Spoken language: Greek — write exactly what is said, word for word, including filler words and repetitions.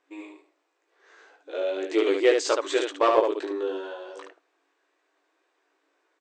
ε, αιτιολογία της απουσίας του Πάπα από την, ε,